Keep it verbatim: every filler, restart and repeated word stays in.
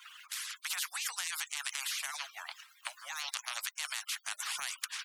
Because we live in a shallow world, a world of image and hype,